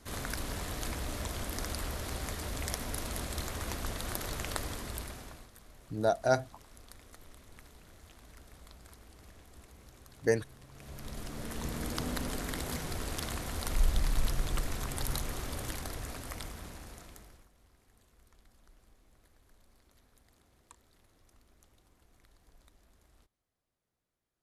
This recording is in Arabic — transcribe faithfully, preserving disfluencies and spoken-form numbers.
لا. بين.